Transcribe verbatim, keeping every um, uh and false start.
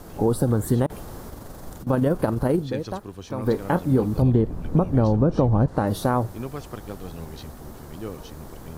của Simon Sinek. Và nếu cảm thấy bế tắc trong việc áp dụng thông điệp bắt đầu với câu hỏi tại sao,